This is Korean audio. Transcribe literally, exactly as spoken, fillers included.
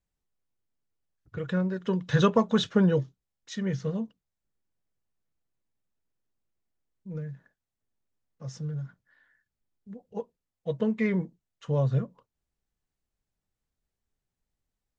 그렇긴 한데 좀 대접받고 싶은 욕심이 있어서. 네, 맞습니다. 뭐, 어, 어떤 게임 좋아하세요?